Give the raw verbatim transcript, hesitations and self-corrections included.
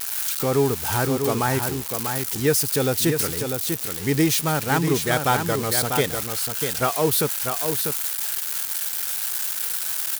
करोड भारु कमाएको कमाएको यस चलचित्रले चलचित्रले विदेशमा राम्रो व्यापार गर्न सकेन र औसत र औसत